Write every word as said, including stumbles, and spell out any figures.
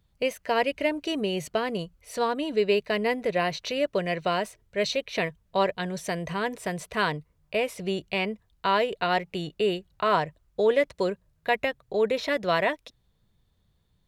इस कार्यक्रम की मेजबानी स्वामी विवेकानंद राष्ट्रीय पुनर्वास, प्रशिक्षण और अनुसंधान संस्थान S V N I R T A R, Olatpur, Cuttack, Odisha द्वारा